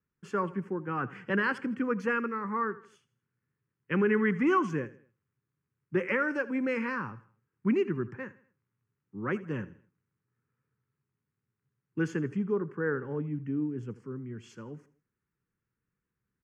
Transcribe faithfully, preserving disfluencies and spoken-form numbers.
ourselves before God and ask him to examine our hearts. And when he reveals it, the error that we may have, we need to repent right then. Listen, if you go to prayer and all you do is affirm yourself,